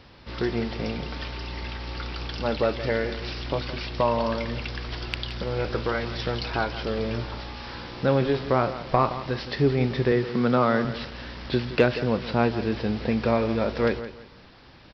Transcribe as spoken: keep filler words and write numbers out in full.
breeding tank. My blood parrot's supposed to spawn. Then we got the brine shrimp hatchery. Then we just brought, bought this tubing today from Menards, just guessing what size it is, and thank God we got the right